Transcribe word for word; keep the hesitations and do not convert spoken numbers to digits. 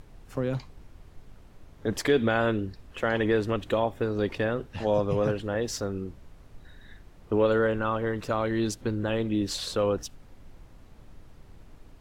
for you? It's good, man. Trying to get as much golf as I can while the weather's nice, and the weather right now here in Calgary has been nineties, so it's